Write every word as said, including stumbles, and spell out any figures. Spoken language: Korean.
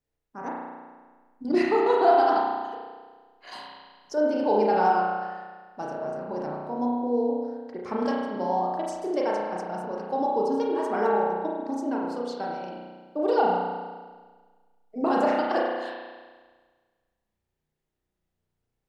알아? 쫀디기 거기다가 맞아 맞아 거기다가 꺼먹고 그리고 밤 같은 거 칼치침 돼가지고 가져가서 거기다 꺼먹고 선생님 하지 말라고 하고 펑펑 터진다고 수업 시간에 우리가 맞아